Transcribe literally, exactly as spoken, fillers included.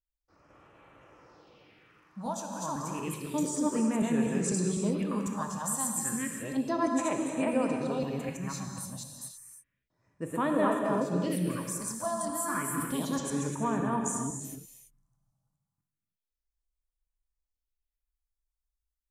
Water quality is constantly measured using remote automatic sensors and double-checked periodically by technicians. The final outcome from this maps is well inside the deputy's required answers.